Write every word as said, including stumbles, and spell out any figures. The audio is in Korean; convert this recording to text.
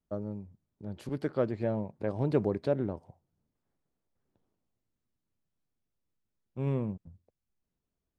나는 그냥 죽을 때까지 그냥 내가 혼자 머리 자르려고. 음,